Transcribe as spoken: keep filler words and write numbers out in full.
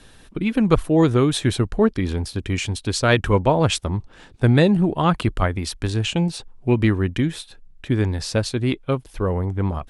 But even before those who support these institutions decide to abolish them, the men who occupy these positions will be reduced to the necessity of throwing them up.